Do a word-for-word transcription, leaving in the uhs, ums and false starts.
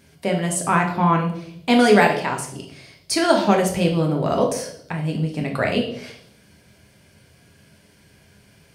feminist icon, Emily Ratajkowski. Two of the hottest people in the world, I think we can agree.